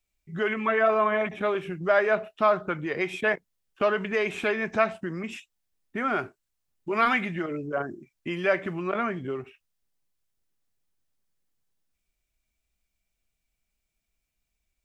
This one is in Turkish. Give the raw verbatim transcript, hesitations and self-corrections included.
Gölü mayalamaya çalışmış veya ya tutarsa diye eşe, sonra bir de eşeğine ters binmiş. Değil mi? Buna mı gidiyoruz yani? İlla ki bunlara mı gidiyoruz?